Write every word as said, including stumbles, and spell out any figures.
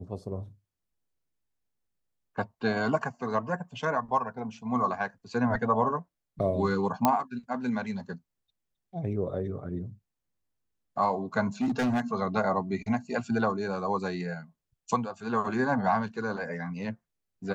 منفصلة. كانت لا كانت في الغردقه، كانت في شارع بره كده، مش في مول ولا حاجه، كانت في سينما كده بره. اه. و- ورحناها قبل قبل المارينا كده. ايوه ايوه ايوه. اه، وكان في تاني هناك في الغردقه يا ربي، هناك في الف ليله وليله، اللي هو زي فندق الف ليله وليله، بيبقى عامل كده يعني ايه، زي